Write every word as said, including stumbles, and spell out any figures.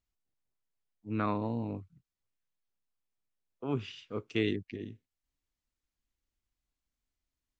No. Uy, ok, ok.